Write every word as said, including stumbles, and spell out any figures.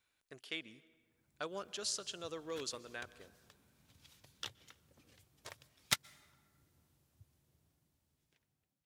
And Katie, I want just such another rose on the napkin.